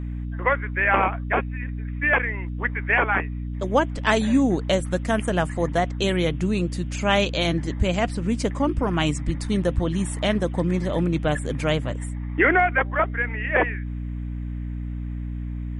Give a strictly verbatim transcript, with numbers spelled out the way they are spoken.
because they are just fearing with their lives. What are you, as the councillor for that area, doing to try and perhaps reach a compromise between the police and the community omnibus drivers? You know, the problem here is